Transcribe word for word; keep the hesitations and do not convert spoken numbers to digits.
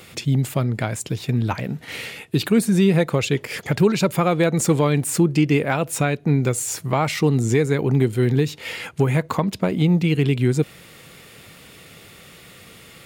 Team von geistlichen Laien. Ich grüße Sie, Herr Koschik. Katholischer Pfarrer werden zu wollen zu D D R-Zeiten, das war schon sehr, sehr ungewöhnlich. Woher kommt bei Ihnen die religiöse